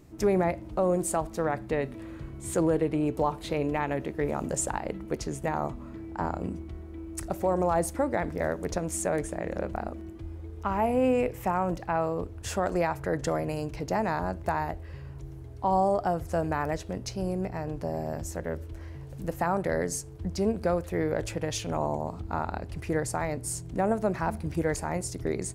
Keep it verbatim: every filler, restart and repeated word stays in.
Doing my own self-directed Solidity blockchain nano degree on the side, which is now um, a formalized program here, which I'm so excited about. I found out shortly after joining Kadena that all of the management team and the sort of the founders didn't go through a traditional uh, computer science. None of them have computer science degrees.